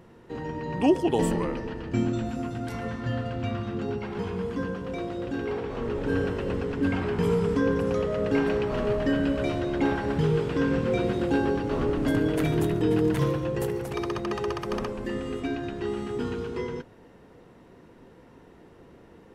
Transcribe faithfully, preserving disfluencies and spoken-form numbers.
どこだそれ。